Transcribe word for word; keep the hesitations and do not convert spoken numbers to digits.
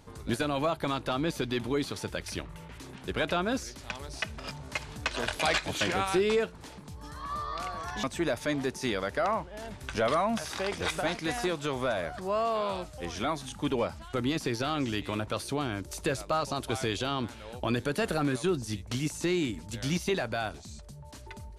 Nous allons voir comment Thomas se débrouille sur cette action. T'es prêt, Thomas? On fait le tir. Tu la feinte de tir, d'accord? J'avance, je feinte le tir du revers. Wow. Et je lance du coup droit. On voit bien ses angles et qu'on aperçoit un petit espace entre ses jambes. On est peut-être en mesure d'y glisser, d'y glisser la balle.